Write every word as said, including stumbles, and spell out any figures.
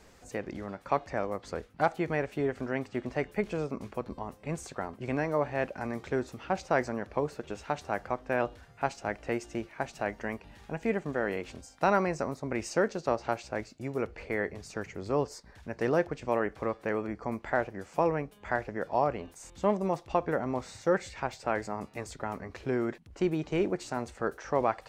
Say that you run a cocktail website. After you've made a few different drinks, you can take pictures of them and put them on Instagram. You can then go ahead and include some hashtags on your post, such as hashtag cocktail, hashtag tasty, hashtag drink, and a few different variations. That now means that when somebody searches those hashtags, you will appear in search results. And if they like what you've already put up, they will become part of your following, part of your audience. Some of the most popular and most searched hashtags on Instagram include T B T, which stands for Throwback